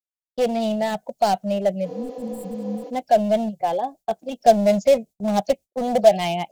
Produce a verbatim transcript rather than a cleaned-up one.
कि नहीं मैं आपको पाप नहीं लगने दूँगी। फिर बाद में हमने अपना कंगन निकाला, अपनी कंगन से वहाँ पे कुंड बनाया।